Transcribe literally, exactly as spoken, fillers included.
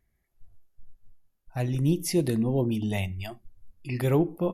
All'inizio del nuovo millennio, il gruppo